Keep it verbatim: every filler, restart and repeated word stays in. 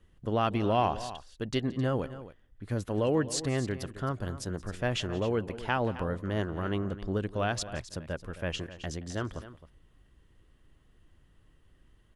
The lobby lost, but didn't know it, because the lowered standards of competence in the profession lowered the caliber of men running the political aspects of that profession as exemplary.